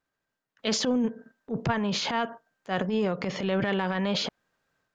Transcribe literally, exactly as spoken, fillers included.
Es un Upanishad tardío que celebra la Ganesha.